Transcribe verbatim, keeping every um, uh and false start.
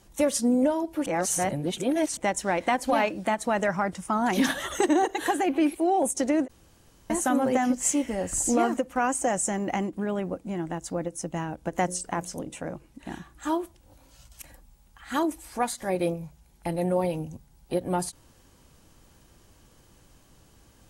There's no percent in this. That's right. That's why. Yeah. That's why they're hard to find, because they'd be fools to do this. Some of them see this. love yeah. the process, and and really, you know, that's what it's about. But that's absolutely true. Yeah. How how frustrating and annoying it must